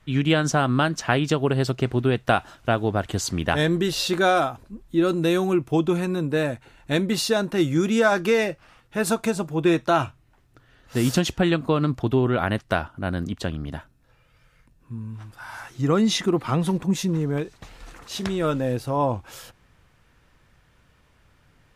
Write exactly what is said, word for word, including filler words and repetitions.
유리한 사안만 자의적으로 해석해 보도했다라고 밝혔습니다. 엠비씨가 이런 내용을 보도했는데 엠비씨한테 유리하게 해석해서 보도했다. 네, 이천십팔 년 건은 보도를 안 했다라는 입장입니다. 음, 이런 식으로 방송통신심의위원회에서